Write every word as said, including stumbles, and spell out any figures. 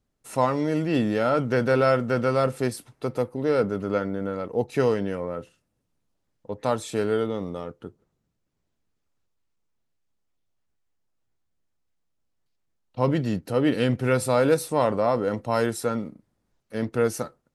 Farmville değil ya. Dedeler dedeler Facebook'ta takılıyor ya, dedeler nineler. Okey oynuyorlar. O tarz şeylere döndü artık. Tabii değil. Tabii Empress Isles vardı abi. Empire and Empress